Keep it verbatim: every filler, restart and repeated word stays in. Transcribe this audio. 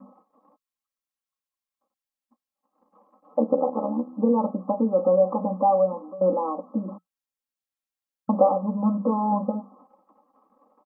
Este pasaron del artista que yo te había comentado, bueno, de la artista. Entonces montó